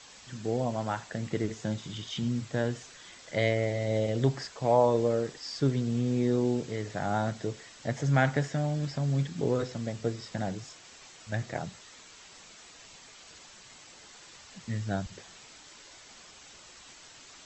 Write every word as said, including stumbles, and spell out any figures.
Muito boa, uma marca interessante de tintas. É, Lux Color, Souvenir, exato. Essas marcas são, são muito boas, são bem posicionadas no mercado. Exato.